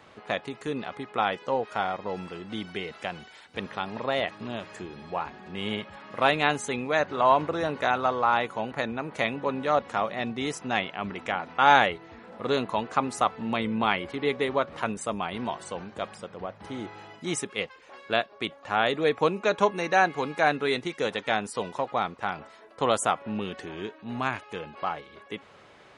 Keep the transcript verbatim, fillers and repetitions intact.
แต่ที่ขึ้นอภิปรายโต้คารมหรือดีเบตกันเป็นครั้งแรกเมื่อคืนวานนี้รายงานสิ่งแวดล้อมเรื่องการละลายของแผ่นน้ำแข็งบนยอดเขาแอนดีสในอเมริกาใต้เรื่องของคำศัพท์ใหม่ๆที่เรียกได้ว่าทันสมัยเหมาะสมกับศตวรรษที่ยี่สิบเอ็ดและปิดท้ายด้วยผลกระทบในด้านผลการเรียนที่เกิดจากการส่งข้อความทางโทรศัพท์มือถือมากเกินไปติด